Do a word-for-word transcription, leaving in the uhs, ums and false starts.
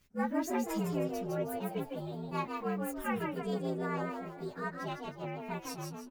Lovers are tender towards everything that forms part of the daily life of the object of their affection.